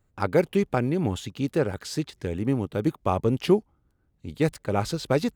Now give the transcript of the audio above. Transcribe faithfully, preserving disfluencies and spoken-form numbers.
اگر تُہۍ پننہ موسیقی تہٕ رقصٕچ تعلیمہ مطٲبق پابند چھِو، یتھ کلاسس پزِ